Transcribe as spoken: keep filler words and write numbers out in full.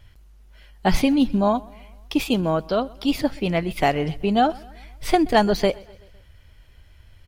Asimismo, Kishimoto quiso finalizar el spin-off centrándose